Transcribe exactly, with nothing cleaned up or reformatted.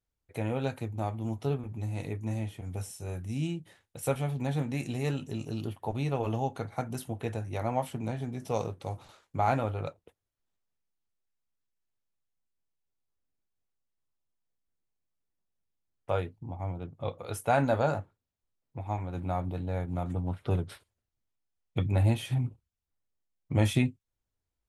كان يقول لك ابن عبد المطلب ابن ها... ابن هاشم، بس دي، بس انا مش عارف ابن هاشم دي اللي هي ال... ال... ال- القبيله، ولا هو كان حد اسمه كده يعني. انا ما اعرفش ابن هاشم دي ط... ط... معانا ولا لا. طيب محمد ابن... أه، استنى بقى. محمد ابن عبد الله ابن عبد المطلب ابن هاشم. ماشي.